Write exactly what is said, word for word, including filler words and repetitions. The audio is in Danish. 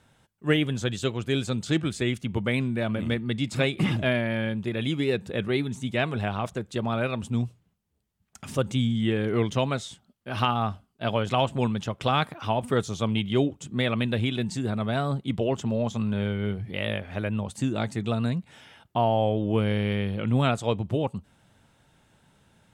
Ravens, så de så kunne stille sådan en triple safety på banen der med, mm. med, med de tre. Øh, det er da lige ved, at, at Ravens de gerne vil have haft at Jamal Adams nu. Fordi øh, Earl Thomas har af røget slagsmål med Chuck Clark, har opført sig som en idiot, mere eller mindre hele den tid, han har været i Baltimore, sådan øh, ja, halvanden års tid, aktivt eller andet, ikke? Og, øh, og nu er han altså røget på porten.